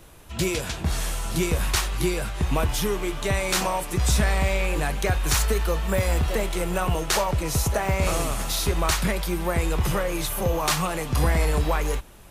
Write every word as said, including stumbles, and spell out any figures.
Yeah, yeah, yeah, my jewelry game off the chain. I got the sticker man thinking I'm a walking stain. uh, Shit, my pinky ring appraised for a hundred grand. And while you